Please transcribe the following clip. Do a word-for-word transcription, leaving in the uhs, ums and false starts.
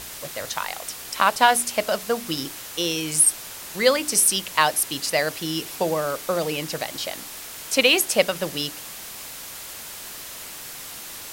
with their child. Tata's tip of the week is really to seek out speech therapy for early intervention. Today's tip of the week